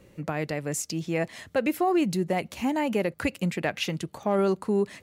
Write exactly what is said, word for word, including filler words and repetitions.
biodiversity here. But before we do that, can I get a quick introduction to Coral Koo?